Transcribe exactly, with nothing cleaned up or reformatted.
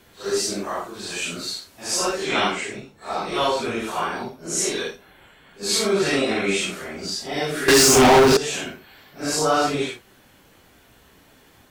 Place it in proper positions, and select the geometry, copy all to a new file, and save it. This removes any animation frames, and freezes them all in position, and this allows me to